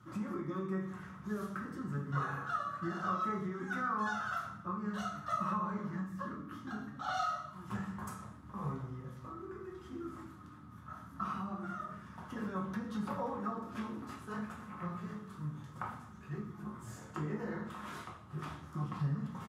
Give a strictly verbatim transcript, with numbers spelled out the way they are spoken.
Here we go get little pigeons in here. Yeah, okay, here we go. Oh, yes. Oh, yes, so cute. Oh, yes. Oh, look at the cute. Oh, get little pigeons. Oh, no, no, just a sec. Okay. Okay, stay there. Okay.